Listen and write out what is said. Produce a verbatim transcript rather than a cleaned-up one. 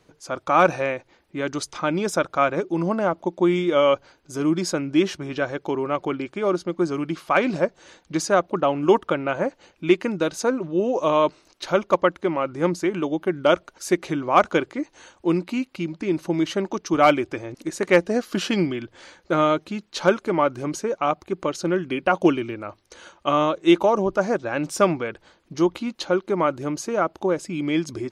सरकार है या जो स्थानीय सरकार है उन्होंने आपको कोई ज़रूरी संदेश भेजा है कोरोना को लेके और उसमें कोई ज़रूरी फाइल है जिसे आपको डाउनलोड करना है, लेकिन दरअसल वो छल कपट के माध्यम से लोगों के डर से खिलवाड़ करके उनकी कीमती इन्फॉर्मेशन को चुरा लेते हैं। इसे कहते हैं फिशिंग मेल, कि छल के माध्यम से आपके पर्सनल डेटा को ले लेना। आ, एक और होता है रैंसमवेयर, जो कि छल के माध्यम से आपको ऐसी ईमेल्स भेज